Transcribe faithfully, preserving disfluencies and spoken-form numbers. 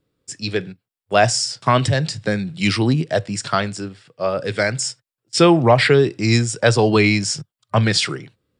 even less content than usually at these kinds of uh, events. So Russia is, as always, a mystery.